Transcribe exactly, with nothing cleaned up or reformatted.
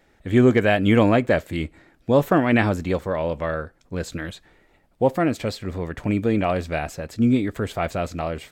If you look at that and you don't like that fee, Wealthfront right now has a deal for all of our listeners. Wealthfront is trusted with over twenty billion dollars of assets, and you can get your first five thousand dollars